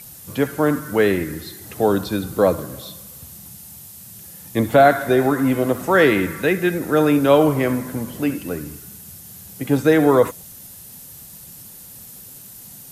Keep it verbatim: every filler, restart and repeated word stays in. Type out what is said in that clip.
different ways towards his brothers. In fact, they were even afraid. They didn't really know him completely because they were afraid